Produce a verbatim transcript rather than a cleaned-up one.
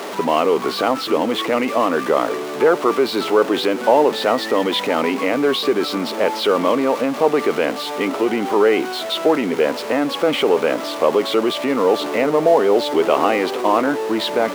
The motto of the South Snohomish County Honor Guard. Their purpose is to represent all of South Snohomish County and their citizens at ceremonial and public events, including parades, sporting events, and special events, public service funerals, and memorials with the highest honor, respect,